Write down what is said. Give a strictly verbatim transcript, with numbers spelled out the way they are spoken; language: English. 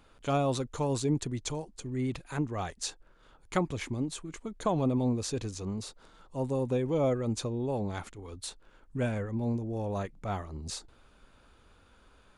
Giles had caused him to be taught to read and write, accomplishments which were common among the citizens, although they were, until long afterwards, rare among the warlike barons.